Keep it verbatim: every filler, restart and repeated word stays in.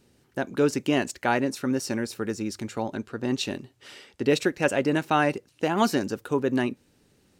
That goes against guidance from the Centers for Disease Control and Prevention. The district has identified thousands of COVID nineteen